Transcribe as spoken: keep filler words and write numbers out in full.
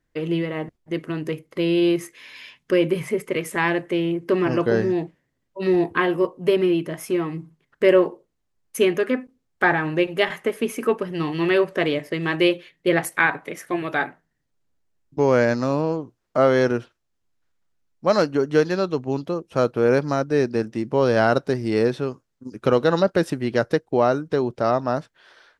puedes liberar de pronto estrés, puedes desestresarte, tomarlo Ok. como, como algo de meditación. Pero siento que para un desgaste físico, pues no, no me gustaría. Soy más de, de las artes como tal. Bueno, a ver. Bueno, yo, yo entiendo tu punto. O sea, tú eres más de- del tipo de artes y eso. Creo que no me especificaste cuál te gustaba más.